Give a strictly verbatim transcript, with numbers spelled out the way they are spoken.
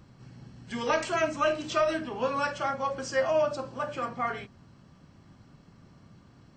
Do electrons like each other? Do one electron go up and say, oh, it's an electron party?